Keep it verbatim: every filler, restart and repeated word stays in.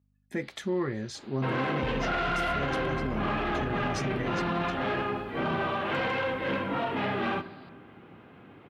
Victorious won the lead its first battle on during this engagement.